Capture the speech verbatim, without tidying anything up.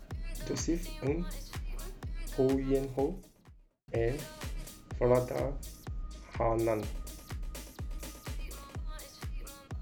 Tosif Ng, Ho Yen Ho, and Farhada Hanan.